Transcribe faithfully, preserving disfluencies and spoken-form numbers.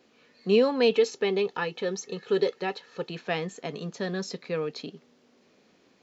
New major spending items included that for defence and internal security.